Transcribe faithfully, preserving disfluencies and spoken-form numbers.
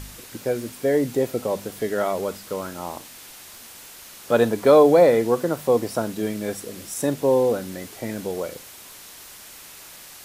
because it's very difficult to figure out what's going on. But in the Go way, we're going to focus on doing this in a simple and maintainable way.